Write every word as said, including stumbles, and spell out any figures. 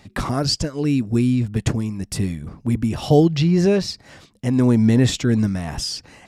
constantly weave between the two. We behold Jesus, and then we minister in the Mass.